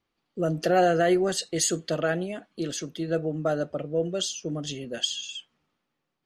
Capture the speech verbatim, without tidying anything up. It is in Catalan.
L'entrada d'aigües és subterrània i la sortida bombada per bombes submergides.